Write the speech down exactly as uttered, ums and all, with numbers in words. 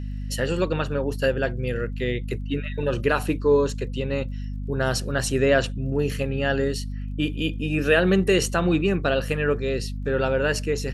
Eso es lo que más me gusta de Black Mirror, que, que tiene unos gráficos, que tiene unas, unas ideas muy geniales y, y, y realmente está muy bien para el género que es, pero la verdad es que ese